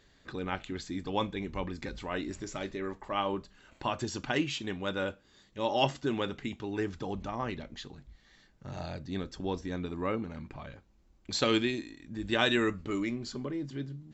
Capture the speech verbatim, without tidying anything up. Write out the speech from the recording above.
inaccuracies. The one thing it probably gets right is this idea of crowd participation in whether, you know, often whether people lived or died, actually, uh, you know, towards the end of the Roman Empire. So the the, the idea of booing somebody, it's, it's